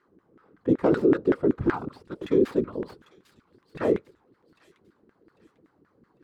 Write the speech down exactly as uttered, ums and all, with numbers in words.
because of the different paths the two signals take.